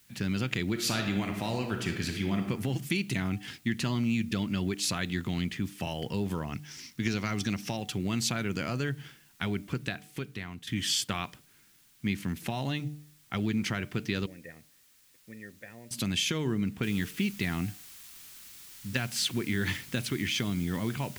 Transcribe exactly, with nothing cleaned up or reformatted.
to them is, okay, which side do you want to fall over to? Because if you want to put both feet down, you're telling me you don't know which side you're going to fall over on. Because if I was going to fall to one side or the other, I would put that foot down to stop me from falling. I wouldn't try to put the other one down. When you're balanced on the showroom and putting your feet down, that's what you're that's what you're showing me. You're, we call it